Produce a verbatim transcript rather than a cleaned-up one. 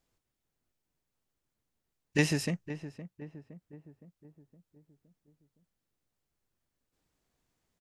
Sí, sí, sí. Sí, sí, sí. Sí, sí, sí. Sí, sí, sí. Sí, sí, sí. Sí, sí, sí.